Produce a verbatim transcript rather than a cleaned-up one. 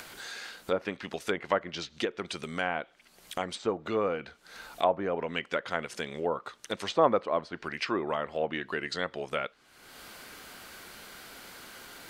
I think people think if I can just get them to the mat, I'm so good, I'll be able to make that kind of thing work. And for some, that's obviously pretty true. Ryan Hall would be a great example of that.